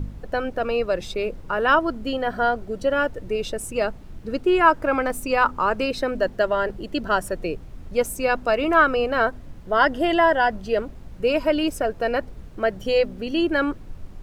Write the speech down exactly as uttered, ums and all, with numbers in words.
शतं तमे वर्षे अलावुद्दीनः गुजरात् देशस्य द्वितीयाक्रमणस्य आदेशं दत्तवान् इति भासते, यस्य परिणामेन वाघेला राज्यं देहली सल्तनत् मध्ये विलीनम्